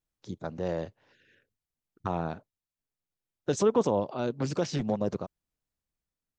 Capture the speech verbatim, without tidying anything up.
聞いたんで、はい。でそれこそ、あ、難しい問題とか